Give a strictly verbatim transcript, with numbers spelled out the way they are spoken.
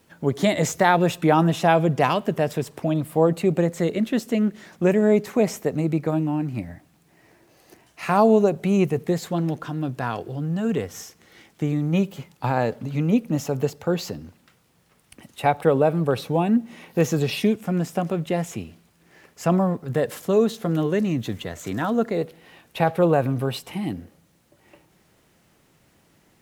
We can't establish beyond the shadow of a doubt that that's what's pointing forward to, but it's an interesting literary twist that may be going on here. How will it be that this one will come about? Well, notice the unique, uh, the uniqueness of this person. Chapter eleven, verse one, this is a shoot from the stump of Jesse, somewhere that flows from the lineage of Jesse. Now look at chapter eleven, verse ten.